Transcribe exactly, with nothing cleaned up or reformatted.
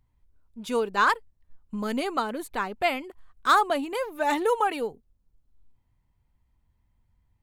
જોરદાર! મને મારું સ્ટાઇપેન્ડ આ મહિને વહેલું મળ્યું!